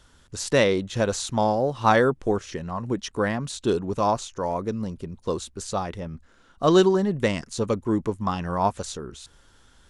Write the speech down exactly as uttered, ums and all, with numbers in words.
The stage had a small, higher portion on which Graham stood with Ostrog and Lincoln close beside him, a little in advance of a group of minor officers.